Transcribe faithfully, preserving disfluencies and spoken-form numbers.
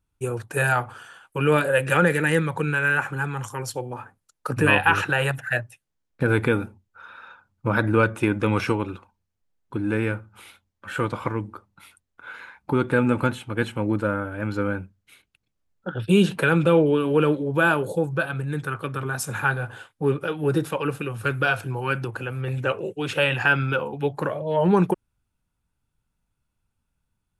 وبتاع. واللي هو رجعوني يا جدعان ايام ما كنا لا نحمل هما خالص، والله كنت اه بقى والله. احلى ايام في حياتي. كده كده. واحد دلوقتي قدامه شغل، كلية، مشروع تخرج، كل الكلام ده ما كانش ما كانش موجود أيام زمان. مفيش الكلام ده، و- ولو وبقى وخوف بقى من ان انت لا قدر الله يحصل حاجه، و- وتدفع الوف الالوفات بقى في المواد وكلام من ده، و- وشايل هم وبكره، وعموما